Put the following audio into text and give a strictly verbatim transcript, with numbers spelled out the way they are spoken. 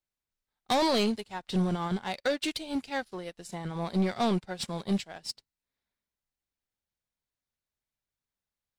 "Only," the captain went on, "I urge you to aim carefully at this animal in your own personal interest.